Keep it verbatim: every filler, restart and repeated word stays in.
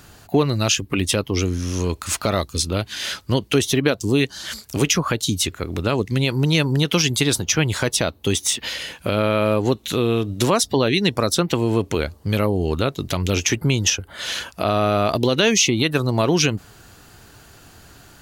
коны наши полетят уже в, в Каракас, да. Ну, то есть, ребят, вы, вы что хотите, как бы, да? Вот мне, мне, мне тоже интересно, что они хотят. То есть, э, вот два с половиной процента ВВП мирового, да, там даже чуть меньше, э, обладающие ядерным оружием.